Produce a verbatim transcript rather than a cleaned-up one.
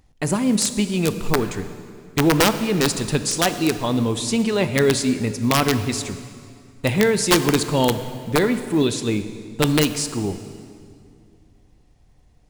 As I am speaking of poetry, it will not be amiss to touch slightly upon the most singular heresy in its modern history, the heresy of what is called, very foolishly, the Lake School.